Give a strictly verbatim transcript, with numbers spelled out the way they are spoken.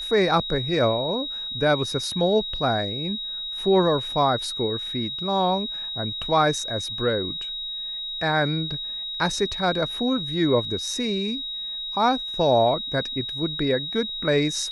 halfway up a hill, there was a small plain, four or five score feet long and twice as broad. And as it had a full view of the sea, I thought that it would be a good place